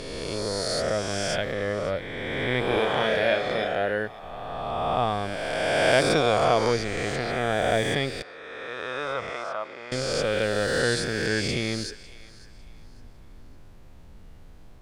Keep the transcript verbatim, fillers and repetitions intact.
Um, back to the Cowboys and Patriots. I think so. There are teams.